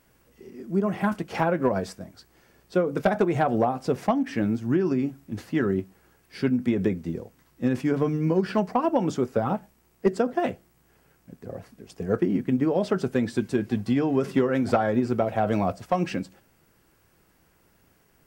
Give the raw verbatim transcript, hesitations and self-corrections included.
we don't have to categorize things. So the fact that we have lots of functions really, in theory, shouldn't be a big deal. And if you have emotional problems with that, it's okay. There are, there's therapy. You can do all sorts of things to, to, to deal with your anxieties about having lots of functions.